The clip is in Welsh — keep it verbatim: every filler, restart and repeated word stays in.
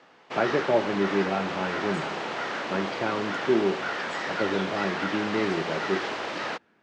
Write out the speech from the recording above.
Paid â gofyn i fi lanhau hwnna. Mae'n llawn drwg a byddwn rhaid i fi newid a gwrs.